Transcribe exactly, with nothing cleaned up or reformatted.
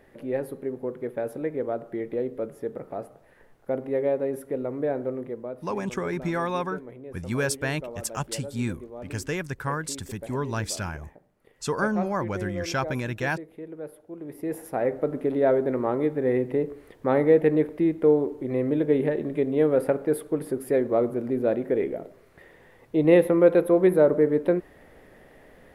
किया है। Supreme court के फैसले के बाद पीटीआई पद से बर्खास्त कर दिया गया था। इसके लंबे आंदोलन के बाद Low intro A P R lover? With U S Bank, it's up to you because they have the cards to fit your lifestyle. So earn more whether you're shopping at a gas खेल व school विशेष सहायक पद के लिए आवेदन मांगे रहे थे मांगे गए थे नियुक्ति तो इन्हें मिल गई है। इनके नियम व शर्तें स्कूल शिक्षा विभाग जल्दी जारी करेगा। इन्हें संभवतः चौबीस हजार रुपये वेतन